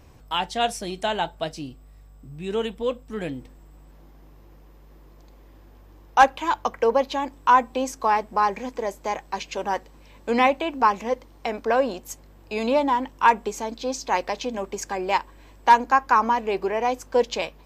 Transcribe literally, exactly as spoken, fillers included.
आचारसंहिता लागपाची. Bureau report prudent. अठरा ऑक्टोबरच्यान आठ दीस गोंयांत बालरथ रस्त्यार आसच्यो नात. युनायटेड बालरथ एम्प्लॉईज युनियनान आठ दिसांची स्ट्रायकाची नोटीस काढल्या. तांकां कामार रेग्युलरायज करचें